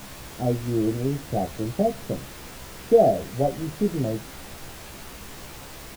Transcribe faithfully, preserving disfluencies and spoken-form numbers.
a urinary tract infection. So, what you should make